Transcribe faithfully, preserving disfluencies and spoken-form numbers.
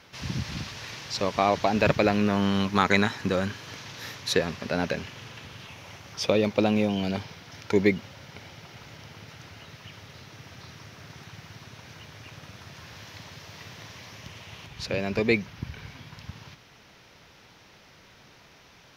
So kakapaandar pa lang ng makina doon. So yan, punta natin. So ayan pa lang yung ano, tubig. So ayan ang tubig.